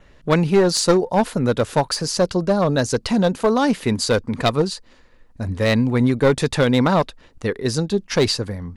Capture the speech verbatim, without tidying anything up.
One hears so often that a fox has settled down as a tenant for life in certain covers, and then when you go to turn him out, there isn't a trace of him.